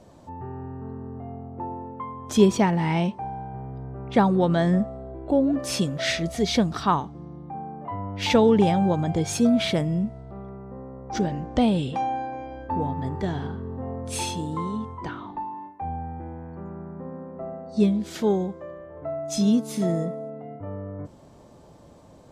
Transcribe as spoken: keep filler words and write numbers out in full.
接下来，让我们恭请十字圣号，收敛我们的心神，准备我们的祈祷。因父及子